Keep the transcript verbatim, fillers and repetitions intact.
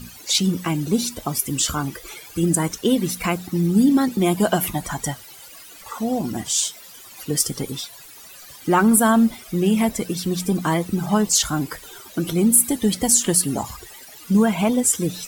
schien ein Licht aus dem Schrank, den seit Ewigkeiten niemand mehr geöffnet hatte. »Komisch«, flüsterte ich. Langsam näherte ich mich dem alten Holzschrank und linste durch das Schlüsselloch. Nur helles Licht,